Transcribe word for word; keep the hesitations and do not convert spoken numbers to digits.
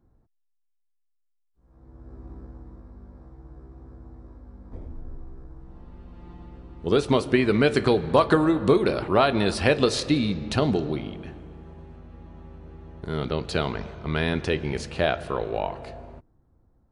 Well, this must be the mythical Buckaroo Buddha riding his headless steed, Tumbleweed. Oh, don't tell me. A man taking his cat for a walk.